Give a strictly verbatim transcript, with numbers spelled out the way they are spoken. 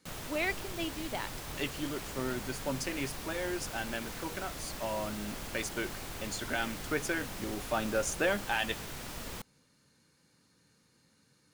Where can they do that? If you look for The Spontaneous Players and Men with Coconuts on Facebook, Instagram, Twitter, you'll find us there. And if